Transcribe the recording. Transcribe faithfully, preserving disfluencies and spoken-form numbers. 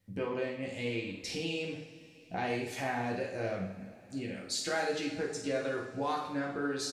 building a team. I've had, um, you know, strategy put together, walk numbers,